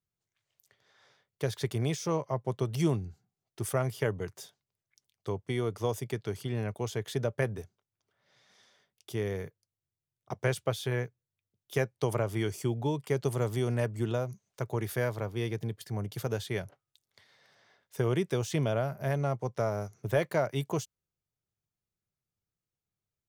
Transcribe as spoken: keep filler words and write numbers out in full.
Και ας ξεκινήσω από το Dune του Frank Herbert, το οποίο εκδόθηκε το χίλια εννιακόσια εξήντα πέντε και απέσπασε και το βραβείο Hugo και το βραβείο Nebula, τα κορυφαία βραβεία για την επιστημονική φαντασία. Θεωρείται ως σήμερα ένα από τα δέκα με είκοσι